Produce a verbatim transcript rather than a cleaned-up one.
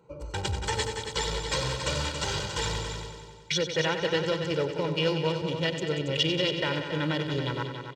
Žrtve rata bez obzira u kom dijelu Bosne i Hercegovine žive danas su na marginama.